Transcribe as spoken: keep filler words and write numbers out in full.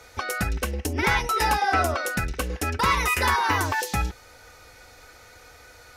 Mango! Butterscotch!